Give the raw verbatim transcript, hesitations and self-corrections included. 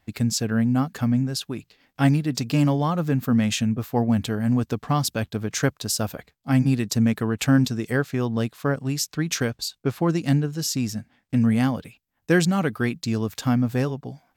considering not coming this week. I needed to gain a lot of information before winter, and with the prospect of a trip to Suffolk, I needed to make a return to the airfield lake for at least three trips before the end of the season. In reality, there's not a great deal of time available.